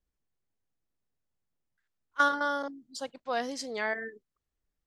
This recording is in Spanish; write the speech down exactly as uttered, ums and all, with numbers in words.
Ah, o sea que puedes diseñar.